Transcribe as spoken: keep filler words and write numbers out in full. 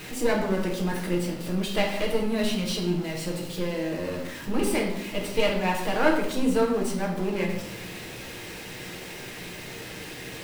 Для себя было таким открытием, потому что это не очень очевидная все-таки мысль. Это первое. А второе, какие зовы у тебя были